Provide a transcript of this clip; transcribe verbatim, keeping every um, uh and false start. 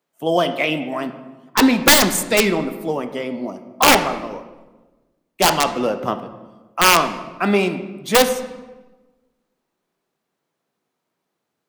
floor in game one. I mean, Bam stayed on the floor in game one. Oh, my Lord. Got my blood pumping. Um, I mean, just